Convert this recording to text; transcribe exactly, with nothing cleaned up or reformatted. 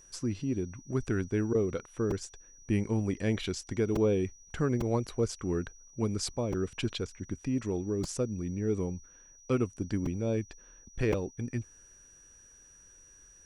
heated, whither they rode at first, being only anxious to get away, turning once westward, when the spire of Chichester Cathedral rose suddenly near them, out of the dewy night, pale and in